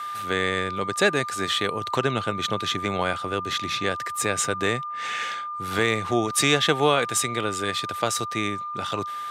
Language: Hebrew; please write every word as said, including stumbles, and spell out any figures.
ולא בצדק, זה שעוד קודם לכן בשנות ה-שבעים הוא היה חבר בשלישיית קצה השדה, והוא הוציא השבוע את הסינגל הזה שתפס אותי לחלוטין.